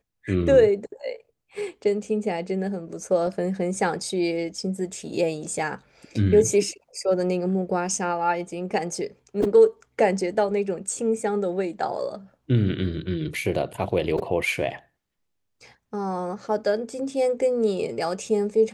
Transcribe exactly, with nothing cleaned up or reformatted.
嗯。对对，真听起来真的很不错，很很想去亲自体验一下。尤嗯。其是你说的那个木瓜沙拉，已经感觉能够感觉到那种清香的味道了。嗯嗯嗯，是的，他会流口水。嗯，好的，今天跟你聊天非常。